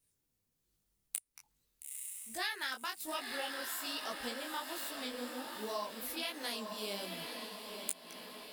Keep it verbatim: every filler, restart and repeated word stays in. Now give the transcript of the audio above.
Ghana abatoɔ berɛ no si ɔpanim abosome no mu wɔ mfeɛ nnan biara mu.